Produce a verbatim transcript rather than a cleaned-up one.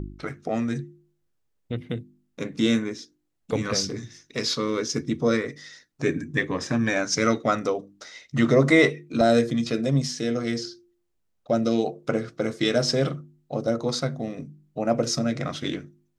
responde, Ujú. entiendes. Y no Comprendo. sé, eso, ese tipo de, de, de cosas me dan celo cuando yo creo que la definición de mis celos es cuando pre- prefiero hacer otra cosa con una persona que no soy yo.